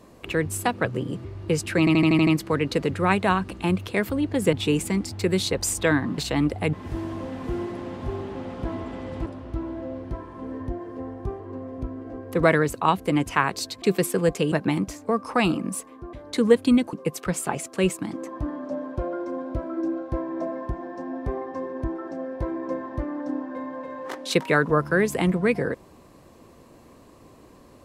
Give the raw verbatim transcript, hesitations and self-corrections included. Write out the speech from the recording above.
manufactured separately, is transported to the dry dock and carefully positioned adjacent to the ship's stern. The rudder is often attached to facilitate equipment or cranes to lifting its precise placement. Shipyard workers and riggers